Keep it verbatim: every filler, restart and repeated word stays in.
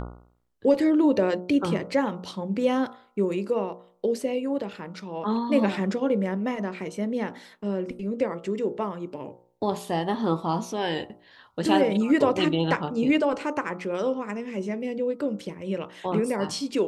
Waterloo 的地铁嗯，站旁边有一个 O C I U 的韩超，那个哦，韩超里面卖的海鲜面，呃，零点九九磅一包。哇塞，那很划算诶，我下次对你遇到要走那他打，边的话可以。你遇到他打折的话，那个海鲜面就会更便宜了，哇塞。零点七九。